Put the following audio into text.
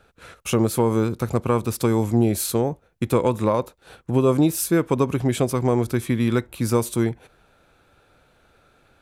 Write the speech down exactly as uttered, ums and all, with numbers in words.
przemysłowy tak naprawdę stoją w miejscu i to od lat. W budownictwie po dobrych miesiącach mamy w tej chwili lekki zastój.